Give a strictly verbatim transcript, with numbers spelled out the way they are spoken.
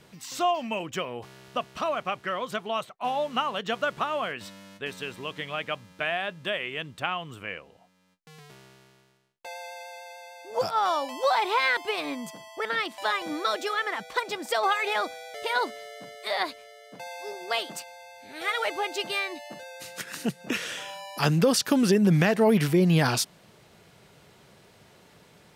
So, Mojo, the Powerpuff Girls have lost all knowledge of their powers. This is looking like a bad day in Townsville. Whoa, what happened? When I find Mojo, I'm gonna punch him so hard he'll... he'll... Uh, wait, how do I punch again? And thus comes in the Metroidvania.